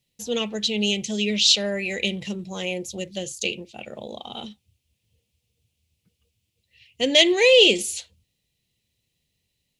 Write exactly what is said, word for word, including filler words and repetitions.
investment opportunity until you're sure you're in compliance with the state and federal law. And then raise.